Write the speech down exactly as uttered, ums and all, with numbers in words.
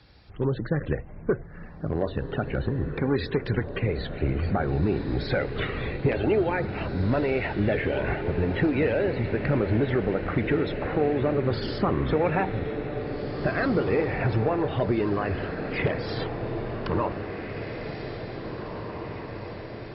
Almost exactly. Haven't lost your touch, I see. Can we stick to the case, please? By all means. So, he has a new wife, money, leisure. But within two years, he's become as miserable a creature as crawls under the sun. So what happened? Now, Amberley has one hobby in life, chess. Or not.